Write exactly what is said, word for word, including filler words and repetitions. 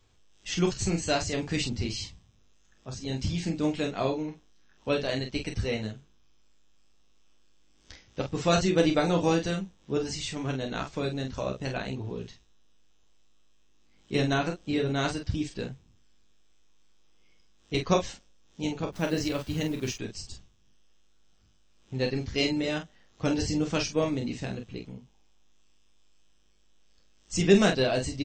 Schluchzend saß sie am Küchentisch. Aus ihren tiefen, dunklen Augen rollte eine dicke Träne. Doch bevor sie über die Wange rollte, wurde sie schon von der nachfolgenden Trauerperle eingeholt. Ihre, Na- ihre Nase triefte. Ihr Kopf, ihren Kopf hatte sie auf die Hände gestützt. Hinter dem Tränenmeer konnte sie nur verschwommen in die Ferne blicken. Sie wimmerte, als sie